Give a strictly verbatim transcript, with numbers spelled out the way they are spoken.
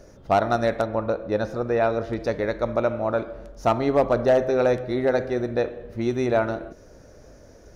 ഭരണ നേട്ടം കൊണ്ട് ജനശ്രദ്ധയാകർഷിച്ച കിഴക്കമ്പലം മോഡൽ സമീപ പഞ്ചായത്തുകളെ കീഴടക്കിയതിൻ്റെ ഭീതിയിലാണ്